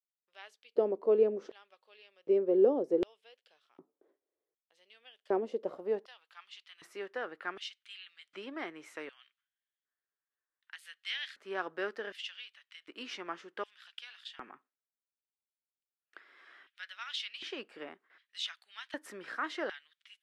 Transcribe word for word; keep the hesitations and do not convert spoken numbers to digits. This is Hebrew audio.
ואז פתאום הכל יהיה מושלם והכל יהיה מדהים, ולא, זה לא עובד ככה. אז אני אומרת, כמה שתחווי יותר וכמה שתנסי יותר וכמה שתלמדי מהניסיון, אז הדרך תהיה הרבה יותר אפשרית, את תדעי שמשהו טוב מחכה לך שמה. והדבר השני שיקרה, זה שעקומת הצמיחה שלנו